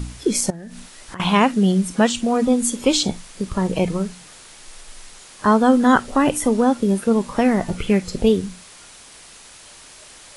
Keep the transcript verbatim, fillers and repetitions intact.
"Yes, sir, I have means much more than sufficient," replied Edward, although not quite so wealthy as little Clara appeared to be.